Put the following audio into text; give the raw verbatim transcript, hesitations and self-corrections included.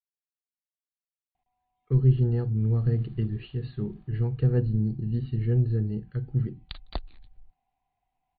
Originaire de Noiregue et de Chiasso, Jean Cavadini vit ses jeunes années à Couvet.